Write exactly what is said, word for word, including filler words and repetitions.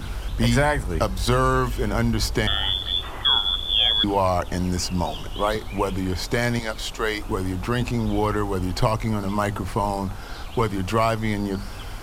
Be exactly. Observe and understand who you are in this moment, right? Whether you're standing up straight, whether you're drinking water, whether you're talking on a microphone, whether you're driving in your